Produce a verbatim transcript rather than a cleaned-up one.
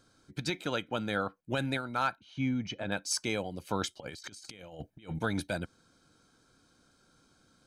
particularly when they're when they're not huge and at scale in the first place, because scale, you know, brings benefit.